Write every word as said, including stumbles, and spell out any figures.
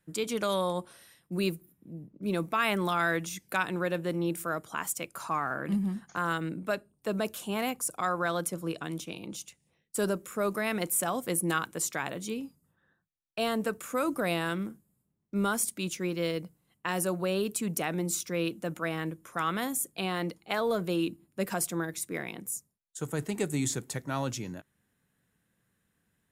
digital. We've, you know, by and large, gotten rid of the need for a plastic card. Mm-hmm. Um, but the mechanics are relatively unchanged. So the program itself is not the strategy. And the program must be treated as a way to demonstrate the brand promise and elevate the customer experience. So if I think of the use of technology in that,